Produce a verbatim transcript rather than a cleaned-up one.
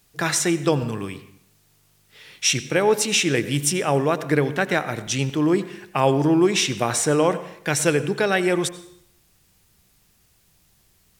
casei Domnului. Și preoții și leviții au luat greutatea argintului, aurului și vaselor ca să le ducă la Ierusalim.